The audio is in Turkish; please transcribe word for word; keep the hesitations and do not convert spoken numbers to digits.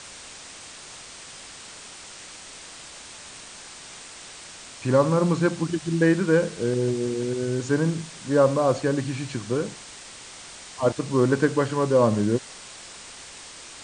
Planlarımız hep bu şekildeydi de eee, senin bir anda askerlik işi çıktı. Artık böyle tek başıma devam ediyorum.